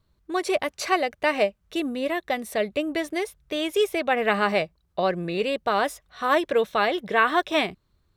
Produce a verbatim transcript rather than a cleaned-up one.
मुझे अच्छा लगता है कि मेरा कन्सल्टिंग बिज़नेस तेज़ी से बढ़ रहा है और मेरे पास हाई प्रोफ़ाइल ग्राहक हैं।